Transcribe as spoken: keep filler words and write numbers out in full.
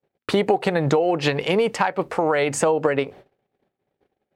people can indulge in any type of parade celebrating